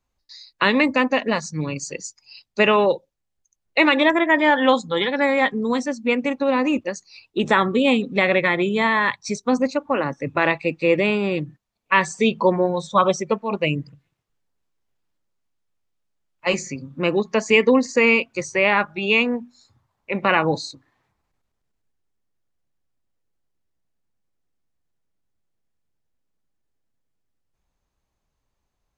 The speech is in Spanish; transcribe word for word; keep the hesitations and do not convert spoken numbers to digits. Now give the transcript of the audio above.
A mí me encantan las nueces, pero Emma, yo le agregaría los dos, yo le agregaría nueces bien trituraditas y también le agregaría chispas de chocolate para que quede así como suavecito por dentro. Ay, sí, me gusta si es dulce, que sea bien empalagoso.